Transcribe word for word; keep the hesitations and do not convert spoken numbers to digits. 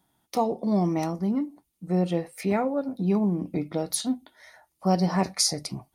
Tal oanmeldingen wurde fjouwer jûnen útlutsen foar de harksitting.